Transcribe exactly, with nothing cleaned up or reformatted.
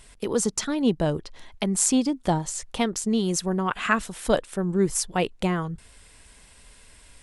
It was a tiny boat, and seated thus, Kemp's knees were not half a foot from Ruth's white gown.